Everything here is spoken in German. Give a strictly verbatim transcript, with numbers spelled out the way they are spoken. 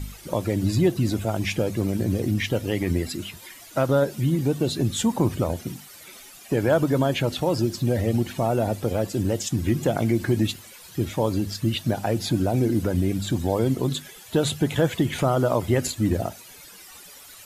organisiert diese Veranstaltungen in der Innenstadt regelmäßig. Aber wie wird das in Zukunft laufen? Der Werbegemeinschaftsvorsitzende Helmut Fahle hat bereits im letzten Winter angekündigt, den Vorsitz nicht mehr allzu lange übernehmen zu wollen, und das bekräftigt Fahle auch jetzt wieder.